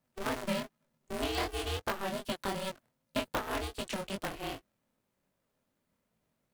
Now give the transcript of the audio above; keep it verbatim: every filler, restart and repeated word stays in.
مندر نیلاگیری پہاڑی کے قریب ایک پہاڑی کی چوٹی پر ہے۔